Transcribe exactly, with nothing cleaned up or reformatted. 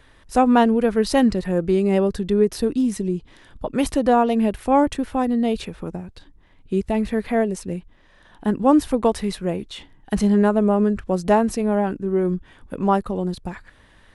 Some men would have resented her being able to do it so easily, but Mister Darling had far too fine a nature for that. He thanked her carelessly, and once forgot his rage, and in another moment was dancing around the room with Michael on his back.